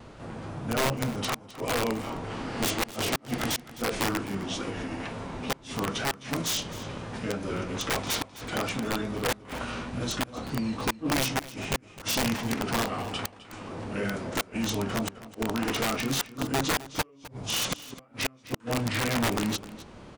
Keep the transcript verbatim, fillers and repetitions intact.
Now in the twelve you can see that here is a place for attachments, and then it's got the attachment area in the back, and it's got the cleavers here so you can get the drum out, and easily comes or reattaches. It's also it's not just one jam release.